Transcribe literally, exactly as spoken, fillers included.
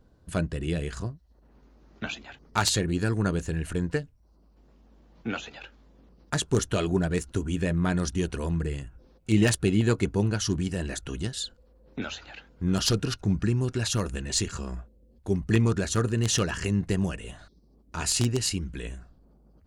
¿Infantería, hijo? No, señor. ¿Has servido alguna vez en el frente? No, señor. ¿Has puesto alguna vez tu vida en manos de otro hombre y le has pedido que ponga su vida en las tuyas? No, señor. Nosotros cumplimos las órdenes, hijo. Cumplimos las órdenes o la gente muere. Así de simple.